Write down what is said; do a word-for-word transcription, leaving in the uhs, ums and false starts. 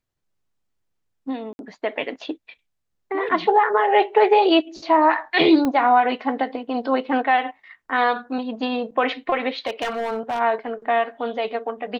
হুম, বুঝতে পেরেছি। আহ, হুম। আসলে আমার একটু ওই যে ইচ্ছা যাওয়ার ওইখানটাতে, কিন্তু ওইখানকার আহ উম, যে পরিস- পরিবেশটা কেমন, বা ওইখানকার কোন জায়গা কোনটা